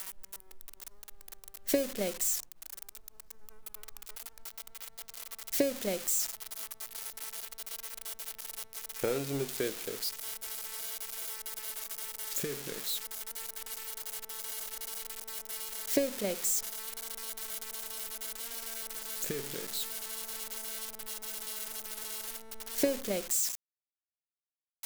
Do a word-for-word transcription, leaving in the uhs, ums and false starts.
Fehlplex. Fehlplex. Hören Sie mit Fehlplex. Fehlplex. Fehlplex. Fehlplex. Fehlplex.